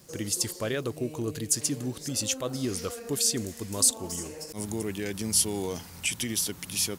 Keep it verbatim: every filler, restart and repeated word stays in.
привести в порядок около тридцати двух тысяч подъездов по всему Подмосковью. В городе Одинцово четыреста пятьдесят